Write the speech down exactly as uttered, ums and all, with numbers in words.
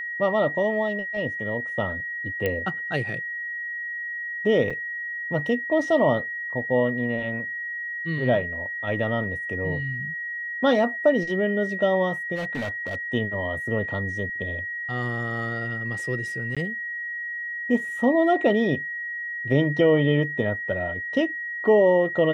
まあ、まだ子供はいないんですけど、奥さんいて、あ、はいはい。で、まあ、結婚したのはここにねんぐらうん。いの間なんですけど、うん。まあ、やっぱり自分の時間は少なくなったっていうのはすごい感じてて、ああ、まあそうですよね。で、その中に勉強を入れるってなったら、結構この